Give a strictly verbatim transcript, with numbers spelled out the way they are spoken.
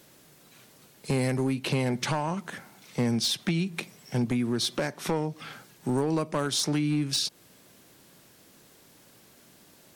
And we can talk and speak and be respectful, roll up our sleeves,